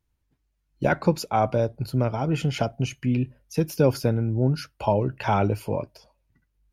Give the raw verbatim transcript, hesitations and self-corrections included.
Jacobs Arbeiten zum arabischen Schattenspiel setzte er auf seinen Wunsch Paul Kahle fort.